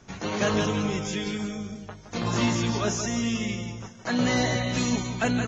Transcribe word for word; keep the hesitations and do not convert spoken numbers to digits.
Kadung miju, jisu asi, ane tu ane